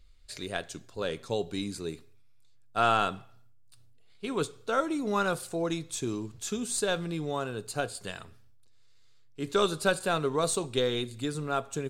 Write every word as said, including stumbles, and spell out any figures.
actually had to play, Cole Beasley. Um, he was thirty-one of forty-two, two seventy-one and a touchdown. He throws a touchdown to Russell Gage, gives him an opportunity